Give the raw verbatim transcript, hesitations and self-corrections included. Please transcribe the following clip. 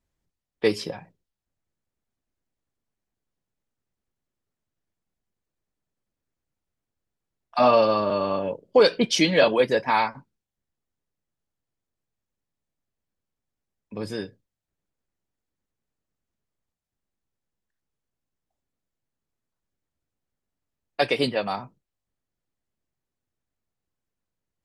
背起来。呃，会有一群人围着他，不是，要给 hint 吗？